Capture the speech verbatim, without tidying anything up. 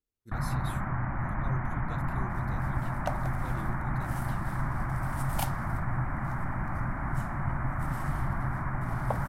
Glaciation. On ne parle plus d'archéobotanique, mais de paléobotanique.